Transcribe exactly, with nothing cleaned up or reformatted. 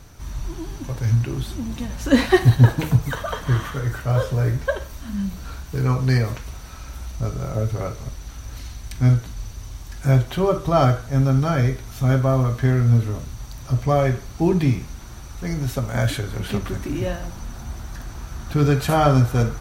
What the Hindus? Yes. They're very cross-legged. They don't kneel at the Artha. And at two o'clock in the night, Sai Baba appeared in his room, applied udi, I think there's some ashes or something, yeah, to the child and said,